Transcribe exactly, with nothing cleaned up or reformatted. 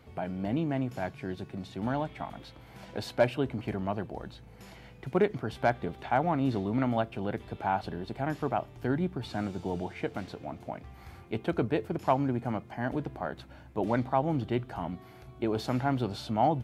by many manufacturers of consumer electronics, especially computer motherboards. To put it in perspective, Taiwanese aluminum electrolytic capacitors accounted for about thirty percent of the global shipments at one point. It took a bit for the problem to become apparent with the parts, but when problems did come, it was sometimes with a small